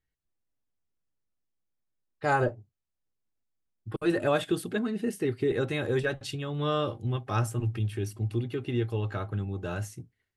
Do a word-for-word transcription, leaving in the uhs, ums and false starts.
Cara, pois é, eu acho que eu super manifestei, porque eu tenho, eu já tinha uma, uma pasta no Pinterest com tudo que eu queria colocar quando eu mudasse.